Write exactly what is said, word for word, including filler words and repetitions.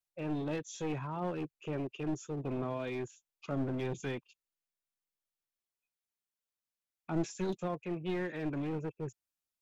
and let's see how it can cancel the noise from the music. I'm still talking here, and the music is